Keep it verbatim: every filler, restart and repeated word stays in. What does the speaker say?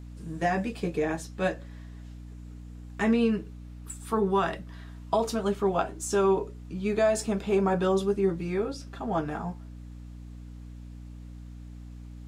that'd be kick-ass. But I mean, for what? Ultimately for what? So you guys can pay my bills with your views? Come on now.